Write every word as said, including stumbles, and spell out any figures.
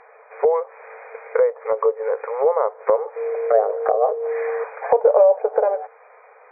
full race na godzinę dwunastą. Wyjątkowo. Postaramy